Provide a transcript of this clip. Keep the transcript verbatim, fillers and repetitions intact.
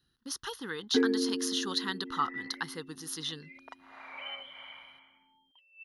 Miss Petheridge undertakes the shorthand department, I said with decision.